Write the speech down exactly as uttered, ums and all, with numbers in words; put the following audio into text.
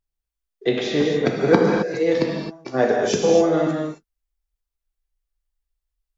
Ik sit mei grutte eagen nei de persoanen